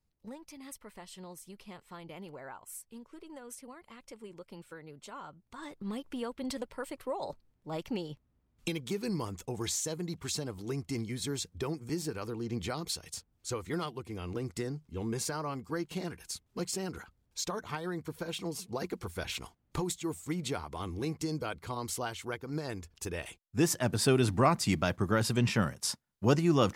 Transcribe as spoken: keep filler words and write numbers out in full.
LinkedIn has professionals you can't find anywhere else, including those who aren't actively looking for a new job, but might be open to the perfect role, like me. In a given month, over seventy percent of LinkedIn users don't visit other leading job sites. So if you're not looking on LinkedIn, you'll miss out on great candidates, like Sandra. Start hiring professionals like a professional. Post your free job on linkedin.com slash recommend today. This episode is brought to you by Progressive Insurance. Whether you love